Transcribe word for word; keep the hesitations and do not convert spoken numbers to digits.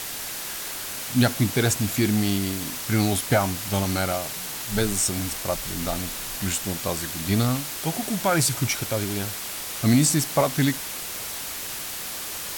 някои интересни фирми, примерно успявам да намеря, без да съм изпратили данни, включително тази година. Колко компании се включиха тази година? Ами ние са изпратили